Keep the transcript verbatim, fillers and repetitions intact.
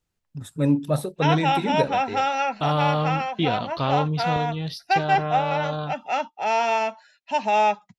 Men- Masuk peneliti juga berarti ya. Mmm, iya, kalau misalnya secara